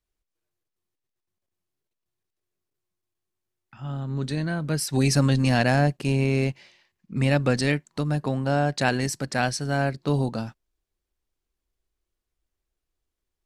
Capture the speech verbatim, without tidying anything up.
हाँ, मुझे ना बस वही समझ नहीं आ रहा कि मेरा बजट तो मैं कहूँगा चालीस पचास हज़ार तो होगा।